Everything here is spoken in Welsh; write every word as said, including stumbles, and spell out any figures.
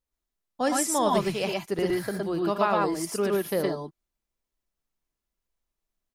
Oes modd i chi edrych yn fwy gofalus drwy'r ffilm?